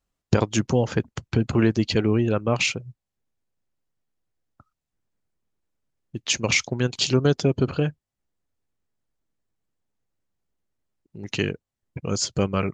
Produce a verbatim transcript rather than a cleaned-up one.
Perdre du poids, en fait, peut brûler des calories à la marche. Et tu marches combien de kilomètres à peu près? Ok, ouais, c'est pas mal.